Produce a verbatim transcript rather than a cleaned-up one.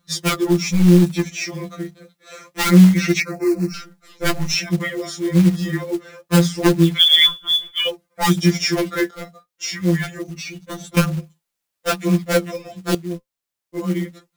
Сподручная с девчонкой-то, парнишечка бы лучше, обучил бы его своему делу, пособник сделал, а с девчонкой как, чему ее учить останут. Потом подумал, подумал, говорит,